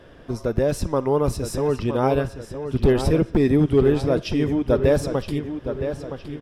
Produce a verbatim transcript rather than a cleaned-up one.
da décima nona sessão ordinária do terceiro período legislativo da décima quinta